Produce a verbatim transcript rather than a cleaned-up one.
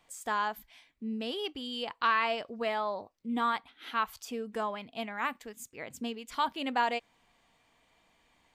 stuff, maybe I will not have to go and interact with spirits. Maybe talking about it